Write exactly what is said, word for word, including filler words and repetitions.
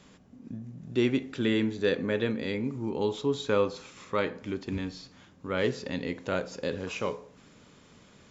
David claims that Madam Eng who also sells fried glutinous rice and egg tarts at her shop